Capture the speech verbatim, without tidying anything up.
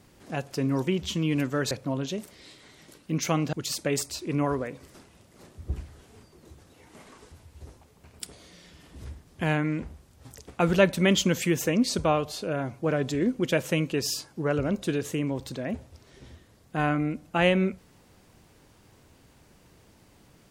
at the Norwegian University of Technology in Trondheim, which is based in Norway. Um, I would like to mention a few things about uh, what I do, which I think is relevant to the theme of today. Um, I am